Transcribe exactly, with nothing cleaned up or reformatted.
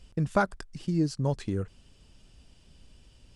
In fact, he is not here.